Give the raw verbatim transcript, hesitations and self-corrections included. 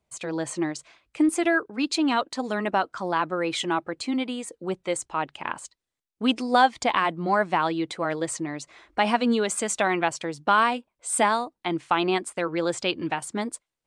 Listeners, consider reaching out to learn about collaboration opportunities with this podcast. We'd love to add more value to our listeners by having you assist our investors buy, sell, and finance their real estate investments